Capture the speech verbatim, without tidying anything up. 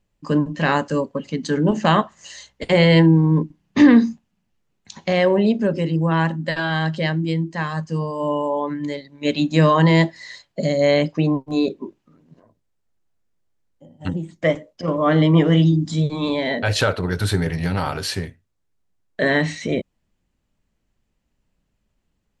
incontrato qualche giorno fa. Ehm, è un libro che riguarda, che è ambientato nel meridione, eh, quindi eh, Mm. rispetto alle mie origini. eh, Eh certo, perché tu sei meridionale, sì. eh, sì,